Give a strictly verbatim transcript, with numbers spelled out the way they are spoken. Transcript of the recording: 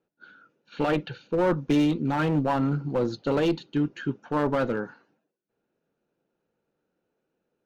Flight four B nine one was delayed due to poor weather.